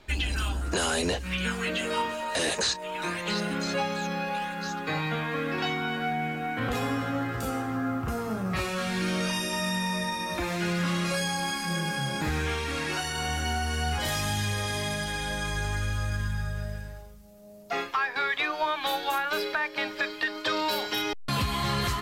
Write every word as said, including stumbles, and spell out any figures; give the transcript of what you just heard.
nine X.